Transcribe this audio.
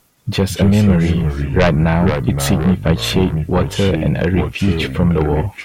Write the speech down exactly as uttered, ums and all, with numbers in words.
Just a memory. Right now, it signifies shade, water, and a refuge from the war.